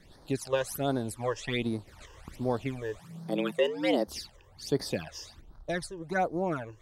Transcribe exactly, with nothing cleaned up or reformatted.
gets less sun and is more shady, it's more humid. And within minutes, success. Actually, we got one.